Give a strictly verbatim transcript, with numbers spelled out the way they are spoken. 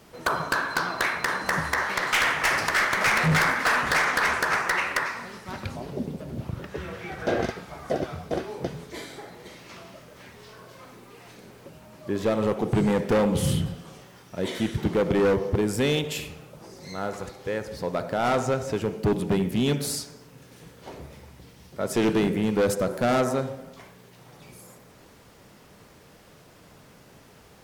Desde já nós já cumprimentamos a equipe do Gabriel presente, Nas Arquitetos, pessoal da casa, sejam todos bem-vindos. Tá, seja bem-vindo a esta casa.